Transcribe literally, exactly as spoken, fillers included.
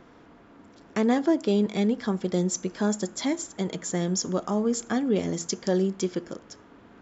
I never gained any confidence because the tests and exams were always unrealistically difficult